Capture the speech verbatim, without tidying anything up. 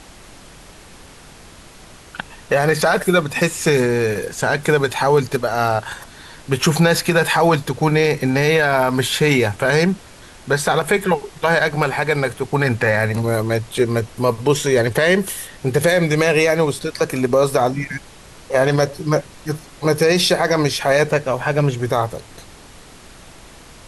يعني ساعات كده بتحس، ساعات كده بتحاول تبقى، بتشوف ناس كده تحاول تكون ايه، ان هي مش هي، فاهم؟ بس على فكرة والله اجمل حاجة انك تكون انت، يعني ما ما تش- ما ما تبص، يعني فاهم؟ انت فاهم دماغي يعني، وصلت لك اللي بقصدي عليه. يعني ما ت- ما ما تعيش حاجة مش حياتك او حاجة مش بتاعتك.